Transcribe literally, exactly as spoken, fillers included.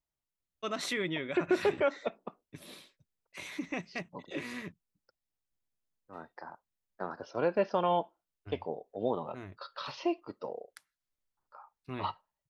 この収入が。なんか、なんかそれでその、結構思うのが、うん、稼ぐと、はい、あ、